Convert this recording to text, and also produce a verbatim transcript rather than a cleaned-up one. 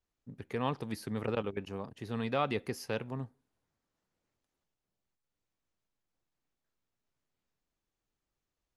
Perché una volta ho visto mio fratello che gioca. Ci sono i dadi, a che servono?